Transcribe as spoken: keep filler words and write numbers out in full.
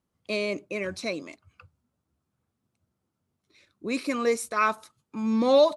and entertainment. We can list off multiple